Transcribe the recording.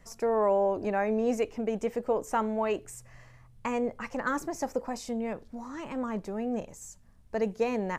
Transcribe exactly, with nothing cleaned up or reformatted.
Or, you know, music can be difficult some weeks. And I can ask myself the question, you know, why am I doing this? But again, that